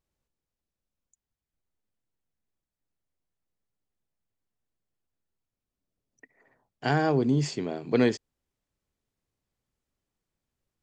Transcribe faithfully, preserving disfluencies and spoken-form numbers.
Ah, buenísima. Bueno, es